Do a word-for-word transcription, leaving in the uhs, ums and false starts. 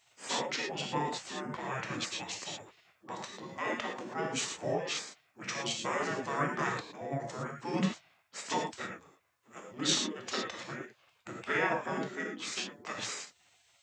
Such was first the Imperator's custom, but in the night of the Rome's force, which was neither very bad nor very good, stopped him, and listened attentively, the bear heard him sing death.